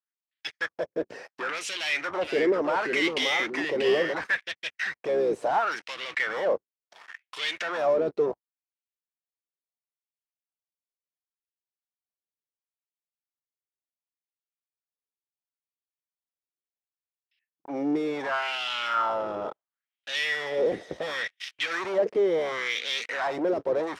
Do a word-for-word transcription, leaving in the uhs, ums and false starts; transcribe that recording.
Yo no sé, la gente prefiere mamar que, que, que, que, que besar, por lo que veo. Cuéntame ahora tú. Mira, eh, yo diría que eh, eh, ahí me la pones